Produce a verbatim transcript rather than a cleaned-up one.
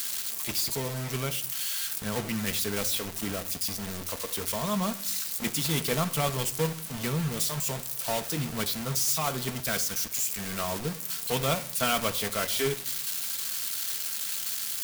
eksik olan oyuncular. Yani o binme işte biraz çabukluğuyla atletizmini kapatıyor falan ama netice-i kelam Trabzonspor yanılmıyorsam son altı lig maçından sadece bir tanesine şut üstünlüğünü aldı. O da Fenerbahçe'ye karşı